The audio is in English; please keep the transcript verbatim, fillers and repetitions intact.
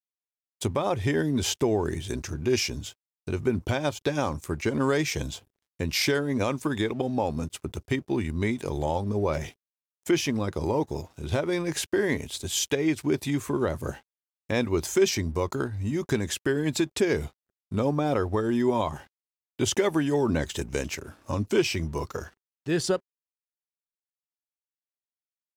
It's about hearing the stories and traditions that have been passed down for generations and sharing unforgettable moments with the people you meet along the way. Fishing like a local is having an experience that stays with you forever. And with Fishing Booker, you can experience it too, no matter where you are. Discover your next adventure on Fishing Booker. This up